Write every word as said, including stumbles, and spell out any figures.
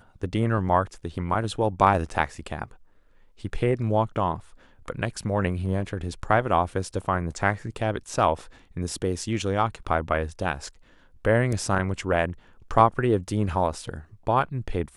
The dean remarked that he might as well buy the taxicab. He paid and walked off, but next morning he entered his private office to find the taxicab itself in the space usually occupied by his desk, bearing a sign which read, "Property of Dean Hollister, bought and paid for."